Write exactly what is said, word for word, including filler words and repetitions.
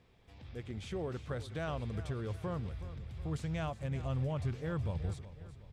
making sure to press down on the material firmly, forcing out any unwanted air bubbles